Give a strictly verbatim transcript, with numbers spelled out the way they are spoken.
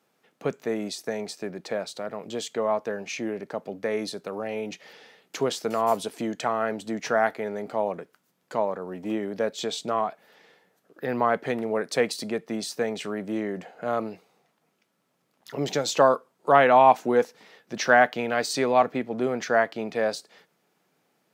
put these things through the test. I don't just go out there and shoot it a couple days at the range, twist the knobs a few times, do tracking, and then call it a, call it a review. That's just not, in my opinion, what it takes to get these things reviewed. Um, I'm just going to start right off with the tracking. I see a lot of people doing tracking tests.